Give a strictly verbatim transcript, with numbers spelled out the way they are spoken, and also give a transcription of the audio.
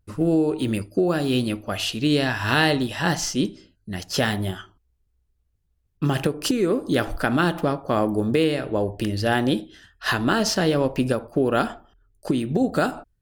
huu imekuwa yenye kuashiria hali hasi na chanya. Matokeo ya kukamatwa kwa wagombea wa upinzani, hamasa ya wapiga kura, kuibuka